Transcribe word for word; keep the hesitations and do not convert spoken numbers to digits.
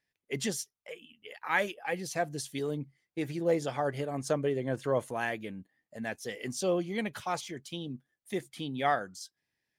It just, I, I just have this feeling if he lays a hard hit on somebody, they're going to throw a flag and, and that's it. And so you're going to cost your team fifteen yards.